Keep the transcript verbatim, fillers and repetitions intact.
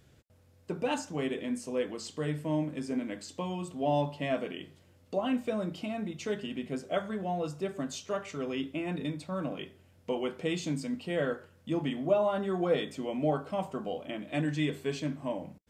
The best way to insulate with spray foam is in an exposed wall cavity. Blind filling can be tricky because every wall is different structurally and internally, but with patience and care, you'll be well on your way to a more comfortable and energy-efficient home.